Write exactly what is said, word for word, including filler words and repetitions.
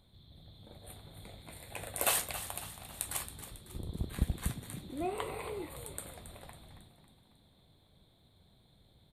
Man.